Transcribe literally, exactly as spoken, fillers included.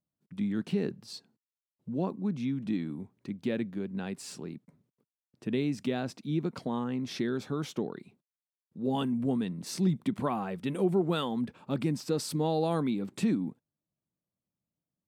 do your kids. What would you do to get a good night's sleep? Today's guest, Eva Klein, shares her story. One woman, sleep-deprived and overwhelmed against a small army of two.